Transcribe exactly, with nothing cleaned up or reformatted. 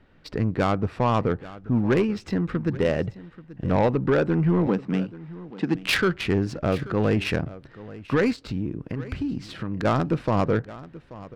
and God the Father, who raised him from the dead, and all the brethren who are with me, to the churches of Galatia. Grace to you and peace from God the Father